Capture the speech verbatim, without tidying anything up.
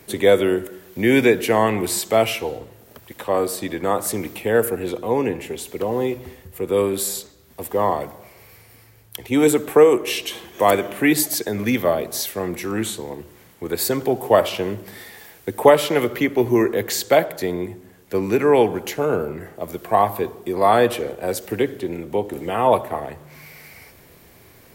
together knew that John was special because he did not seem to care for his own interests, but only for those of God. And he was approached by the priests and Levites from Jerusalem with a simple question, the question of a people who were expecting the literal return of the prophet Elijah, as predicted in the book of Malachi.